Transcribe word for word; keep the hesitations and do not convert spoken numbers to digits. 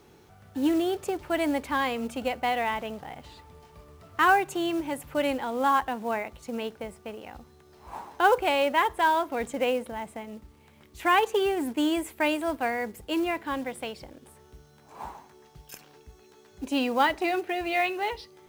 You need to put in the time to get better at English. Our team has put in a lot of work to make this video. Okay, that's all for today's lesson. Try to use these phrasal verbs in your conversations. Do you want to improve your English?